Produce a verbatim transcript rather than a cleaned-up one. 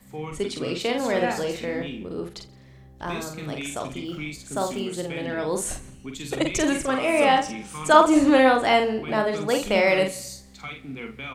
situation where the glacier moved um, like salty, salties and minerals to this one area, salties and minerals, and now there's a lake there, and it's